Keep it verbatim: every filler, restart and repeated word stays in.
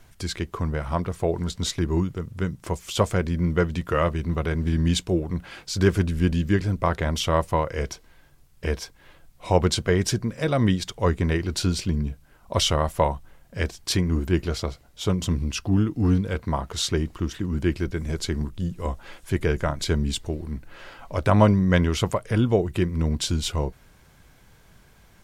det skal ikke kun være ham, der får den, hvis den slipper ud. Hvem får så fat i den? Hvad vil de gøre ved den? Hvordan vil de misbruge den? Så derfor vil de i virkeligheden bare gerne sørge for at, at hoppe tilbage til den allermest originale tidslinje og sørge for, at tingene udvikler sig sådan, som den skulle, uden at Marcus Slade pludselig udviklede den her teknologi og fik adgang til at misbruge den. Og der må man jo så for alvor igennem nogle tidshop.